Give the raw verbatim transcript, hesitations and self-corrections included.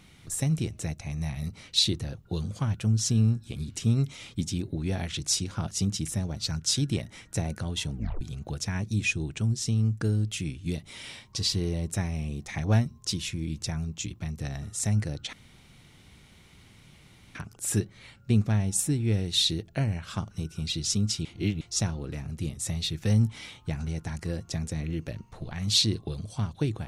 三点在台南市的文化中心演艺厅，以及五月二十七号星期三晚上七点在高雄武营国家艺术中心歌剧院。这是在台湾继续将举办的三个场场次。另外四月十二号那天是星期日下午两点三十分，杨烈大哥将在日本普安市文化会馆